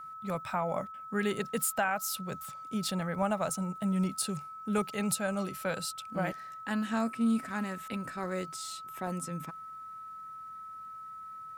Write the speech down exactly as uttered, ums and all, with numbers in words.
your power. Really, it, it starts with each and every one of us, and, and you need to look internally first, right? And how can you kind of encourage friends and family?